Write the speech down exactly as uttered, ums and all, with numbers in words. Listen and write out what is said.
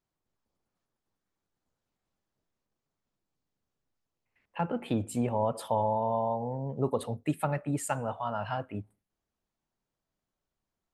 它的体积哦，从如果从地放在地上的话呢，它的体